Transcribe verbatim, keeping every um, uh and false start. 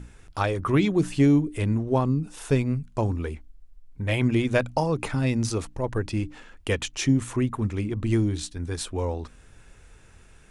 I agree with you in one thing only, namely that all kinds of property get too frequently abused in this world.